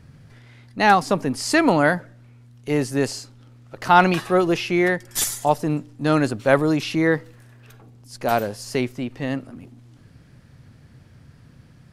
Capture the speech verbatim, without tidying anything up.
Now, something similar is this economy throatless shear, often known as a Beverly shear. It's got a safety pin. Let me